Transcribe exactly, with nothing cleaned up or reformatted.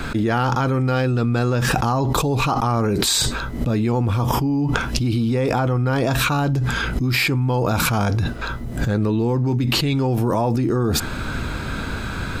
Ya Adonai lemelech al kol haaretz, bayom hachu yihiyeh Adonai echad, u'shemo echad. And the Lord will be king over all the earth.